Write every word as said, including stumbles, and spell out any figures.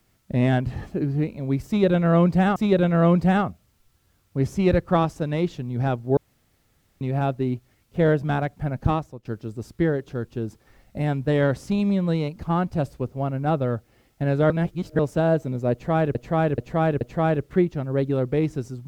And, and we see it in our own town. See it in our own town. We see it across the nation. You have work, you have the charismatic Pentecostal churches, the Spirit churches, and they are seemingly in contest with one another. And as our next says, and as I try to try to try to try to preach on a regular basis, is